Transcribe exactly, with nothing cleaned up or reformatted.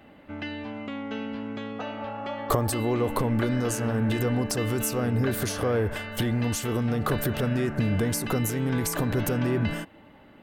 Konnte wohl auch kaum blinder sein, jeder Mutterwitz war ein Hilfeschrei. Fliegen umschwirren dein Kopf wie Planeten, denkst du kannst singen, liegst komplett daneben.